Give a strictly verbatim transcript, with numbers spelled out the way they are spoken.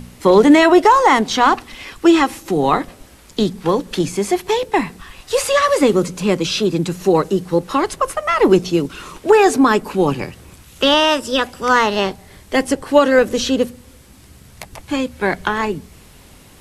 Fold, and there we go, Lamb Chop. We have four equal pieces of paper. You see, I was able to tear the sheet into four equal parts. What's the matter with you? Where's my quarter? There's your quarter. That's a quarter of the sheet of paper. I